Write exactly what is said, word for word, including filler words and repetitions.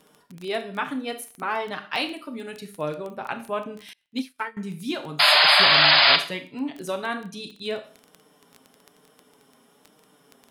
wir, wir machen jetzt mal eine eigene Community-Folge und beantworten nicht Fragen, die wir uns füreinander ausdenken, sondern die ihr